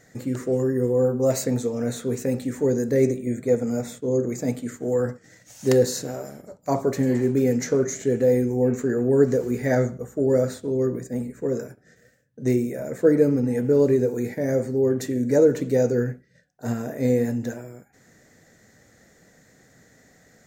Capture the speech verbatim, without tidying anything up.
Thank you for your blessings on us. We thank you for the day that you've given us, Lord. We thank you for this uh, opportunity to be in church today, Lord, for your word that we have before us, Lord. We thank you for the the uh, freedom and the ability that we have, Lord, to gather together uh, and uh,